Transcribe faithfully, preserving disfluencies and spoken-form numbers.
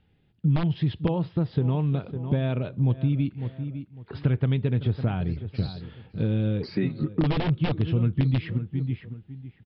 non si sposta se non per motivi strettamente necessari. Cioè, eh, sì. Lo vedo anch'io che sono il più indisciplinato.